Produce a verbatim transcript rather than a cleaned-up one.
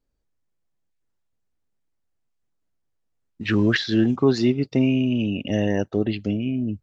Justo, inclusive tem é, atores bem